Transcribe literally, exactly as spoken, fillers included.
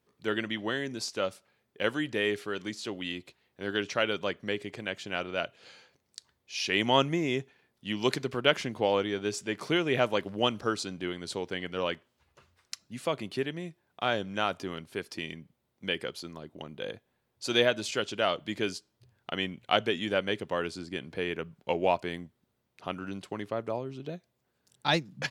they're going to be wearing this stuff every day for at least a week, and they're going to try to like make a connection out of that. Shame on me. You look at the production quality of this, they clearly have like one person doing this whole thing, and they're like, you fucking kidding me? I am not doing fifteen makeups in like one day. So they had to stretch it out because, I mean, I bet you that makeup artist is getting paid a, a whopping one hundred twenty-five dollars a day. I